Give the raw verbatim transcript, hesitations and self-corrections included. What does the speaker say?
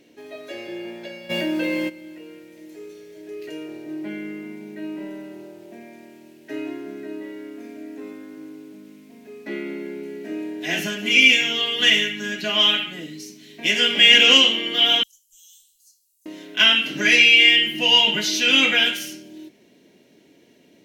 As I kneel in the darkness, in the middle of, I'm praying for assurance